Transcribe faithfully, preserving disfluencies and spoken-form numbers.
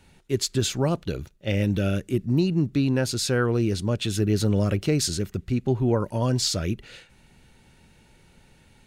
it's disruptive, and uh, it needn't be necessarily as much as it is in a lot of cases. If the people who are on site